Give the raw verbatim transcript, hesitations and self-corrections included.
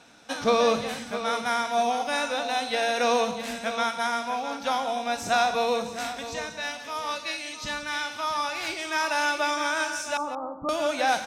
منم قبل یرو منم جام سبو چه بخواهی چه نخواهی نروم از سراپویه